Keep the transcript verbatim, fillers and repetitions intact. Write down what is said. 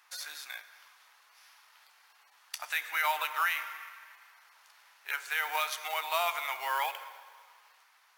Isn't it? I think we all agree. If there was more love in the world,